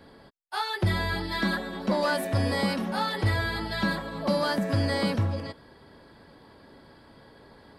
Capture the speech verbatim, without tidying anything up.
Oh na na, what's my name? Oh na na, what's my name?